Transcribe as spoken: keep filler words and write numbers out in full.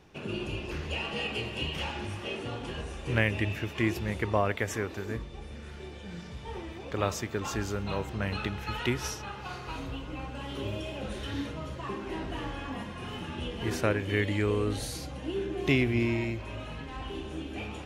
Nineteen fifties में के बार कैसे होते थे, classical season of nineteen fifties. ये सारे रेडियोज़, टीवी,